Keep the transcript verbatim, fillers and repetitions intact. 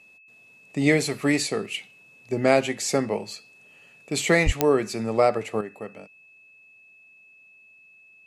The years of research, the magic symbols, the strange words in the laboratory equipment.